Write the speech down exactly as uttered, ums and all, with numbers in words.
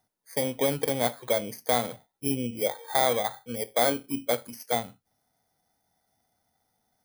Se encuentra en Afganistán, India, Java, Nepal y Pakistán.